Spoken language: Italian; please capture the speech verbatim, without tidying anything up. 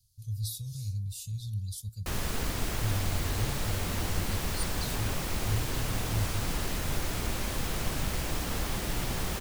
Il professore era disceso nella sua cabina.